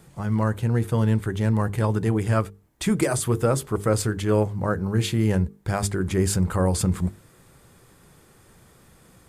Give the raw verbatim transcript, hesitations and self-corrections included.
I'm Mark Henry, filling in for Jan Markell. Today we have two guests with us, Professor Jill Martin Rishi and Pastor Jason Carlson from